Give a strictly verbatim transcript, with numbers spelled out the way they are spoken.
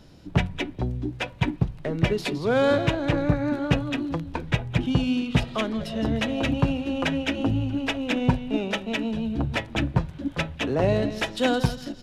And this world keeps on turning. Let's just